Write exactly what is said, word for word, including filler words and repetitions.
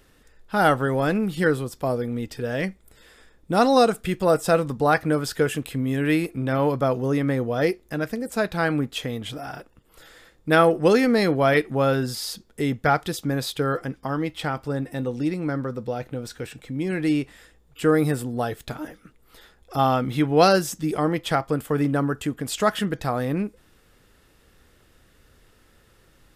Hi everyone, here's what's bothering me today. Not a lot of people outside of the Black Nova Scotian community know about William A. White, and I think it's high time we change that. Now, William A. White was a Baptist minister, an army chaplain, and a leading member of the Black Nova Scotian community during his lifetime. Um, he was the army chaplain for the number two Construction Battalion.